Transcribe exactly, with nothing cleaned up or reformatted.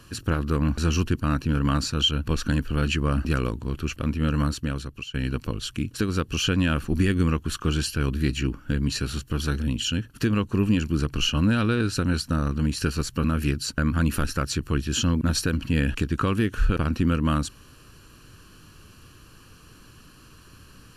Jest prawdą zarzuty pana Timmermansa, że Polska nie prowadziła dialogu. Otóż pan Timmermans miał zaproszenie do Polski. Z tego zaproszenia w ubiegłym roku skorzystał, odwiedził Ministerstwo Spraw Zagranicznych. W tym roku również był zaproszony, ale zamiast na, do Ministerstwa Spraw na wiec manifestację polityczną. Następnie kiedykolwiek pan Timmermans